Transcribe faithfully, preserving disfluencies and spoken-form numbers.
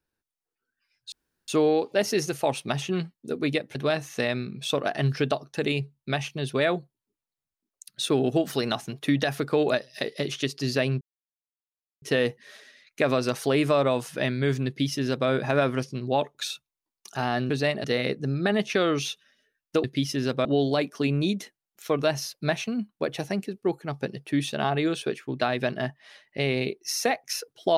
So this is the first mission that we get paired with, um, sort of introductory mission as well. So hopefully nothing too difficult. It, it, it's just designed to give us a flavour of um, moving the pieces about, how everything works, and presented uh, the miniatures that the pieces about will likely need for this mission, which I think is broken up into two scenarios, which we'll dive into. Uh, six plus